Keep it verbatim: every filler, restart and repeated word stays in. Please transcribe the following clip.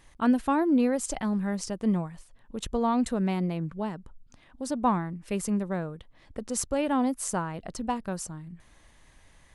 On the farm nearest to Elmhurst at the north, which belonged to a man named Webb, was a barn facing the road that displayed on its side a tobacco sign.